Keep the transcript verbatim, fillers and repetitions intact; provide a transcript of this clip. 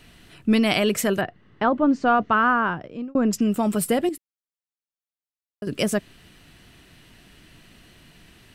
Men er Alexander Albon så bare endnu en sådan form for stepping? Altså